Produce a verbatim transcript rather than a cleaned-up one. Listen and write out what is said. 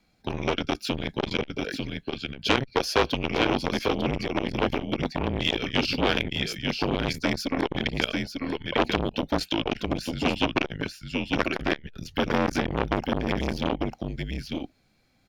con la redazione di cose, la redazione di cose, già in passato nella rosa di fatto nella rosa di favore di mamma Joshua Ennis, Joshua stessero l'americano, ha avuto questo molto prestigioso premio, prestigioso premio, svedese, ma condiviso, condiviso